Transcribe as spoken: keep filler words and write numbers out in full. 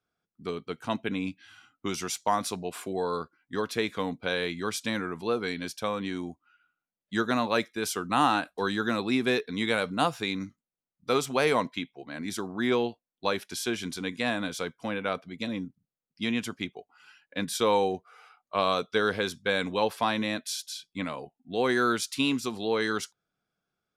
the the company who's responsible for your take-home pay, your standard of living, is telling you you're going to like this or not, or you're going to leave it and you're going to have nothing, those weigh on people, man. These are real life decisions. And again, as I pointed out at the beginning, unions are people. And so uh, there has been well-financed, you know, lawyers, teams of lawyers,